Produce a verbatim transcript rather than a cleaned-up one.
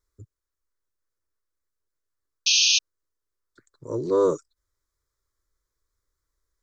Valla